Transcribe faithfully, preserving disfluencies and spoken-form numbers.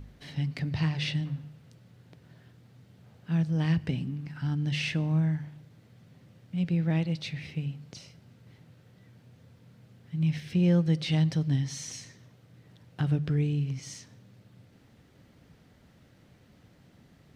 and compassion are lapping on the shore, maybe right at your feet. And you feel the gentleness of a breeze.